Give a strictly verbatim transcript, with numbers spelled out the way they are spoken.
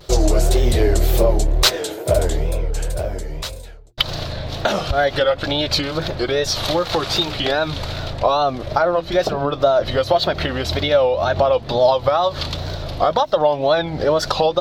Alright, good afternoon YouTube. It is four fourteen p m Um, I don't know if you guys remember that. If you guys watched my previous video, I bought a blow valve. I bought the wrong one. It was called